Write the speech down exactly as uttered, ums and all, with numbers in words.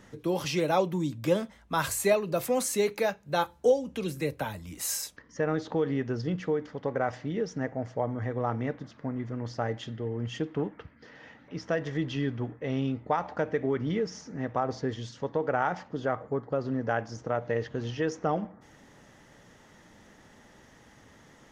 Diretor-geral do I G A M, Marcelo da Fonseca, dá outros detalhes. Serão escolhidas vinte e oito fotografias, né, conforme o regulamento disponível no site do Instituto. Está dividido em quatro categorias, né, para os registros fotográficos, de acordo com as unidades estratégicas de gestão.